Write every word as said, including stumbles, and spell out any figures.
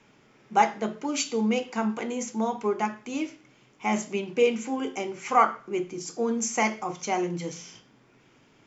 But the push to make companies more productive has been painful and fraught with its own set of challenges.